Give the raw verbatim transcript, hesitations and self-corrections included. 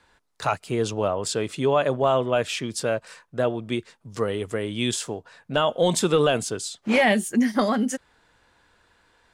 khaki as well. So if you are a wildlife shooter, that would be very, very useful. Now, onto the lenses. Yes, now onto